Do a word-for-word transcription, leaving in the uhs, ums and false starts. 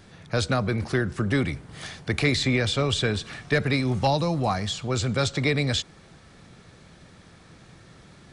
has now been cleared for duty. The K C S O says Deputy Ubaldo Weiss was investigating a